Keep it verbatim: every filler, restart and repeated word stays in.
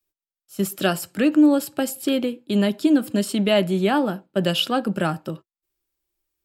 Сестра спрыгнула с постели и, накинув на себя одеяло, подошла к брату.